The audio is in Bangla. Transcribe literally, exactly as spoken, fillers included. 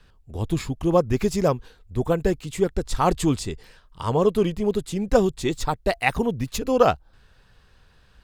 গত শুক্রবার দেখেছিলাম দোকানটায় কিছু একটা ছাড় চলছে। আমারও তো রীতিমতো চিন্তা হচ্ছে ছাড়টা এখনও দিচ্ছে তো ওরা!